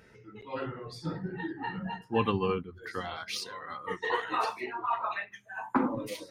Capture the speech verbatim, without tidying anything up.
What a load of trash, Sarah opined.